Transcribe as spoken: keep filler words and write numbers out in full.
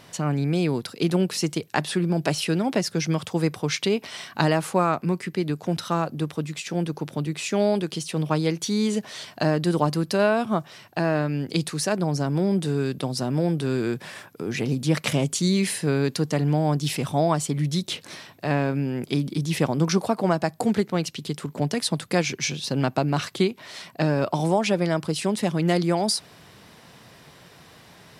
dessins animés et autres. Et donc, c'était absolument passionnant parce que je me retrouvais projetée à la fois m'occuper de contrats de production, de coproduction, de questions de royalties, euh, de droits d'auteur, euh, et tout ça dans un monde, dans un monde euh, j'allais dire créatif, euh, totalement différent, assez ludique euh, et, et différent. Donc, je crois qu'on ne m'a pas complètement expliqué tout le contexte. En tout cas, je, je, ça ne m'a pas marqué. Euh, en revanche, j'avais l'impression de faire une alliance